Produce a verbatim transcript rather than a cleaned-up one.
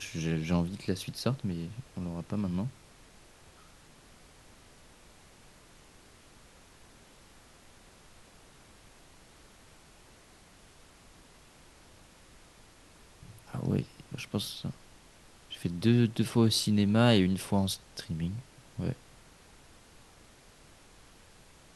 J'ai j'ai envie que la suite sorte, mais on l'aura pas maintenant. Ah ouais, je pense. J'ai fait deux, deux fois au cinéma et une fois en streaming. Ouais.